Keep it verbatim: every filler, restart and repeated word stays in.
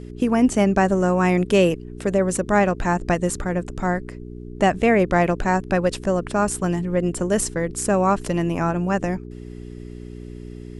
He went in by the low iron gate, for there was a bridle path by this part of the park, that very bridle path by which Philip Jocelyn had ridden to Lisford so often in the autumn weather.